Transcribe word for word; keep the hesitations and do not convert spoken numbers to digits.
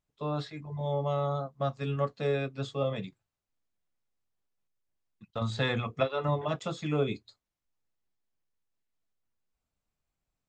todo así como más, más del norte de Sudamérica. Entonces, los plátanos machos sí lo he visto.